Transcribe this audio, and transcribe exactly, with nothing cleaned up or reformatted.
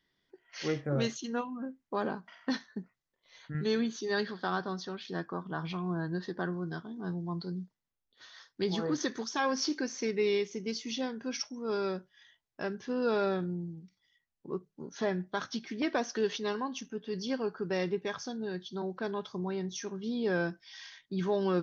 Oui, c'est vrai. Mais sinon, euh, voilà. Mais Mm. oui, sinon, il faut faire attention, je suis d'accord. L'argent, euh, ne fait pas le bonheur, hein, à un moment donné. Mais du coup, Oui, c'est pour ça aussi que c'est des, c'est des sujets un peu, je trouve, euh, un peu, euh, enfin, particuliers parce que finalement, tu peux te dire que ben, des personnes qui n'ont aucun autre moyen de survie, euh, ils vont, euh,